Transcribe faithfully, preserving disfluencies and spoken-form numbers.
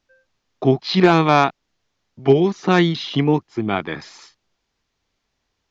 こちらは防災下妻です。